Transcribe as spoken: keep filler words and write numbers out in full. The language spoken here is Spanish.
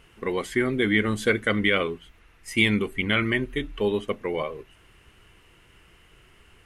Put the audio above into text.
aprobación debieron ser cambiados, siendo finalmente todos aprobados.